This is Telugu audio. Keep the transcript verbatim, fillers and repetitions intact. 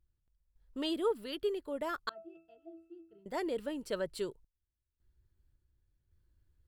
మీరు వీటిని కూడా అదే ఎల్ఎల్సి క్రింద నిర్వహించవచ్చు.